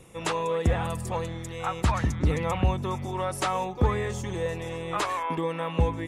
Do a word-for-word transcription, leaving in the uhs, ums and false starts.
Moya fonye, yenga moto kura sa ukoye shuleni, dona mobi